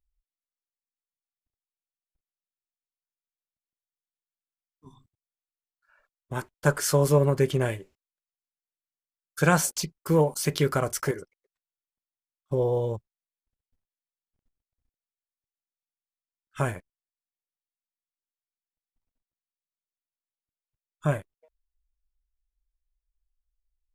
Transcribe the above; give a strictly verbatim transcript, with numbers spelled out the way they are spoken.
全く想像のできない。プラスチックを石油から作る。おー、はい、はい。